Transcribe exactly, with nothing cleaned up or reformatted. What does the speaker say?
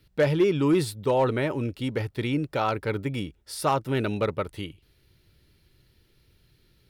پہلی لوئیس دوڑ میں ان کی بہترین کارکردگی ساتویں نمبر پر تھی۔